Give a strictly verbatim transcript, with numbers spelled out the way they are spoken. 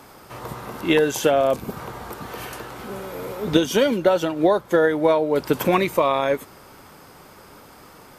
is uh, the zoom doesn't work very well with the twenty-five.